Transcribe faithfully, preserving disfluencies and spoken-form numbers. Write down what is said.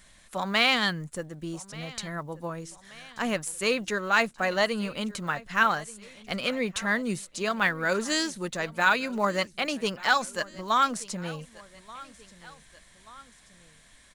"Faithful man," said the beast in a terrible voice, "I have saved your life by letting you into my palace, and in return you steal my roses, which I value more than anything else that belongs to me."